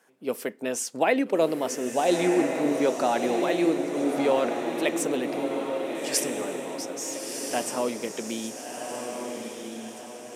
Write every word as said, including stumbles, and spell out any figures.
your fitness, while you put on the muscles, while you improve your cardio, while you improve your flexibility, just enjoy the process. That's how you get to be